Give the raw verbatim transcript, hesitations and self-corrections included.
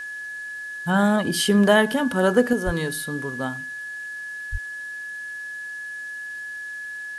Ha, işim derken para da kazanıyorsun buradan.